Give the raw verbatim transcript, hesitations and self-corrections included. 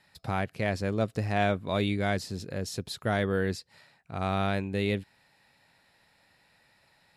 podcast. I'd love to have all you guys as, as subscribers. Uh, and the